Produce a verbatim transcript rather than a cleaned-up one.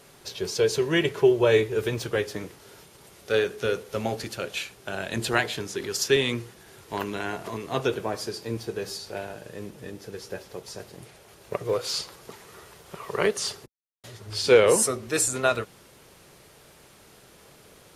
So it's a really cool way of integrating the, the, the multi-touch uh, interactions that you're seeing on, uh, on other devices into this, uh, in, into this desktop setting. Marvelous. All right. So, so this is another